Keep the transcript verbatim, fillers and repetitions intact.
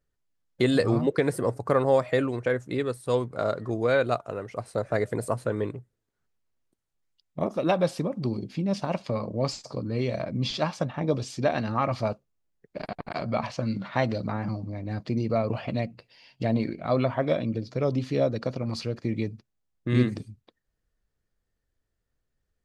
ايه اللي اه. وممكن الناس تبقى مفكره ان هو حلو ومش عارف ايه، بس هو بيبقى جواه لا انا مش احسن حاجه، في ناس احسن مني. اه لا بس برضو في ناس عارفة واثقة اللي هي مش أحسن حاجة، بس لا أنا هعرف ابقى احسن حاجه معاهم، يعني هبتدي بقى اروح هناك. يعني اقول لك حاجه، انجلترا دي فيها دكاتره مصريه كتير جدا امم. جدا.